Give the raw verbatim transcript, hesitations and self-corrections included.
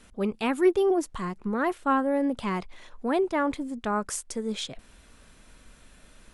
When everything was packed, my father and the cat went down to the docks to the ship.